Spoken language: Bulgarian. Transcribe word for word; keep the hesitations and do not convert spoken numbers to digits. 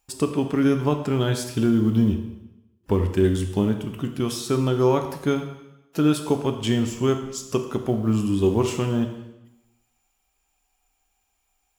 стъпил преди едва тринайсет хиляди години. Първите екзопланети, открити в съседна галактика, телескопът Джеймс Уеб стъпка по-близо до завършване